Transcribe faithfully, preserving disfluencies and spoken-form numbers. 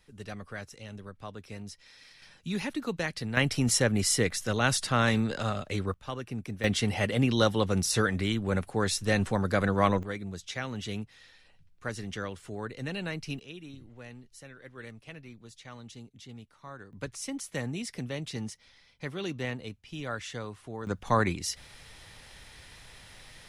the Democrats and the Republicans. You have to go back to nineteen seventy-six, the last time uh, a Republican convention had any level of uncertainty, when, of course, then former Governor Ronald Reagan was challenging President Gerald Ford, and then in nineteen eighty when Senator Edward M. Kennedy was challenging Jimmy Carter. But since then, these conventions have really been a P R show for the parties.